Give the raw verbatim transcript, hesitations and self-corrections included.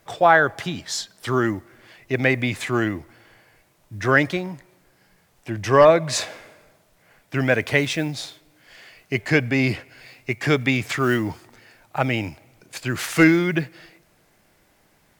acquire peace through, it may be through drinking, through drugs, through medications. It could be, it could be through, I mean, through food.